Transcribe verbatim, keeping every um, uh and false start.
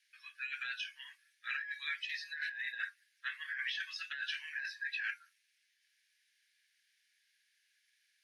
بخاطر بچه هم برای خودم چیزی نخریدم، اما همیشه واسه بچه هم هزینه کردم.